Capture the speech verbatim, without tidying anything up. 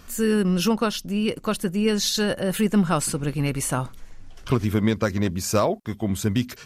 João Costa Dias, a Freedom House sobre a Guiné-Bissau. Relativamente à Guiné-Bissau, que, como Moçambique,